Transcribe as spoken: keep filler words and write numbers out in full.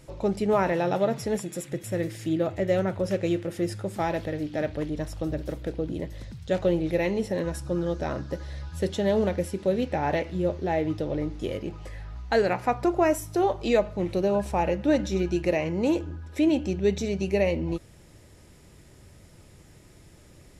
continuare la lavorazione senza spezzare il filo, ed è una cosa che io preferisco fare per evitare poi di nascondere troppe codine. Già con il granny se ne nascondono tante, se ce n'è una che si può evitare io la evito volentieri. Allora, fatto questo, io appunto devo fare due giri di granny. Finiti i due giri di granny